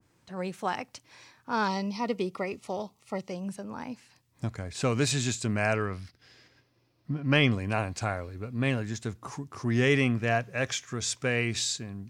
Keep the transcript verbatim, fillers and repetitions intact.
to reflect on how to be grateful for things in life. Okay, so this is just a matter of mainly, not entirely, but mainly just of cr- creating that extra space and